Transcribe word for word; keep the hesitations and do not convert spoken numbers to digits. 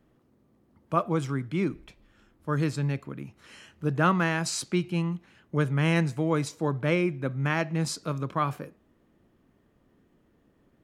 but was rebuked for his iniquity. The dumb ass, speaking with man's voice, forbade the madness of the prophet.